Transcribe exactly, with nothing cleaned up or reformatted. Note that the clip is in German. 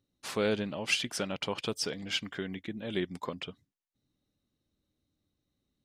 bevor er den Aufstieg seiner Tochter zur englischen Königin erleben konnte.